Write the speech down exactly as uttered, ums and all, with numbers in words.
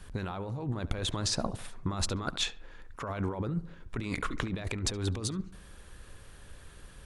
"Then I will hold my purse myself, Master Much," cried Robin, putting it quickly back into his bosom.